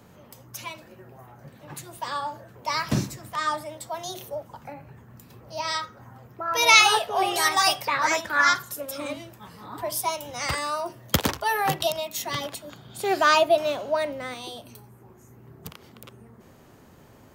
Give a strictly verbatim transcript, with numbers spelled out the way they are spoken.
ten, two thousand twenty-four. Yeah. Mom, but I only like Minecraft ten percent now. But we're gonna try to survive in it one night.